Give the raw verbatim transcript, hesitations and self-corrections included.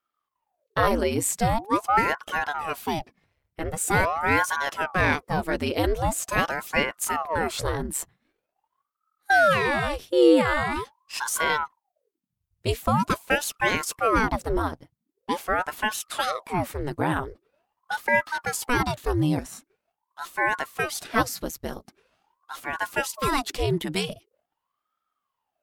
Eiley stood with Matt counting her feet, and the sun rising at her back over the endless stellar flats and marshlands. "Hi, hi," she said. Before the first grass grew out of the mud, before the first tree grew from the ground, before people sprouted from the earth, before the first house was built, before the first village came to be.